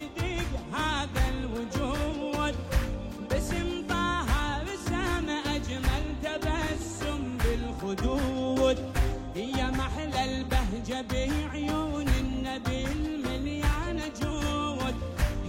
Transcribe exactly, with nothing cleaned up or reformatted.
هذا الوجود باسم طه رسام أجمل تبسم بالخدود، هي محلى البهجة بعيون النبي المليان جود.